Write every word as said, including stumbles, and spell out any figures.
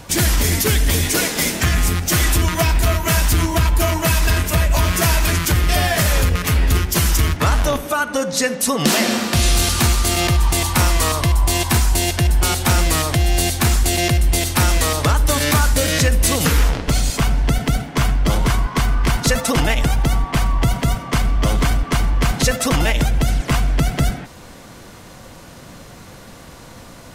Tricky, tricky, tricky. It's tricky to rock around, to rock around. That's right, on time is tricky. Father, father, gentleman. Gentleman, gentleman.